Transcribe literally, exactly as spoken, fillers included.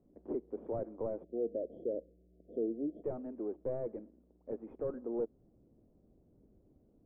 kick the sliding glass door back shut. So he reached down into his bag, and as he started to lift